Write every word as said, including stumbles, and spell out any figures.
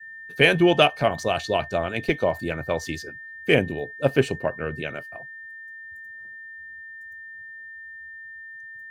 FanDuel.com slash locked on and kick off the N F L season. FanDuel, official partner of the N F L.